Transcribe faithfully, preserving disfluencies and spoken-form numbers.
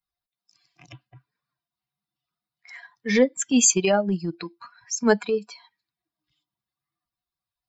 женские сериалы ютуб смотреть